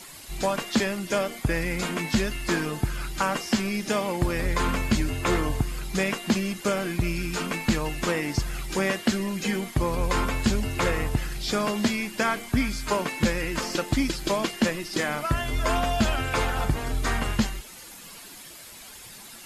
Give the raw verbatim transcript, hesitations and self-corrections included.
Watching the things you do, I see the way you grew. Make me believe your ways. Where do you go to play? Show me that peaceful place, a peaceful place, yeah.